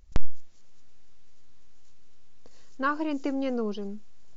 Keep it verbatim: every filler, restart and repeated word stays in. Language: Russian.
нахрен ты мне нужен